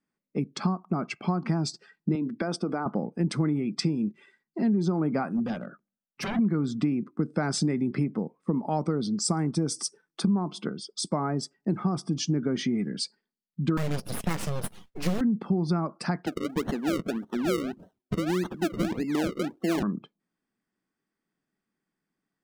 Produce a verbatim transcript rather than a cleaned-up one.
a top-notch podcast named Best of Apple in twenty eighteen, and has only gotten better. Jordan goes deep with fascinating people, from authors and scientists to mobsters, spies, and hostage negotiators. During his discussions, Jordan pulls out tactical bits of wisdom for you, for you to become more informed.